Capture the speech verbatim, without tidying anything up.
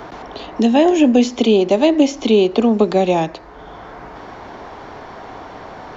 давай уже быстрей давай быстрей трубы горят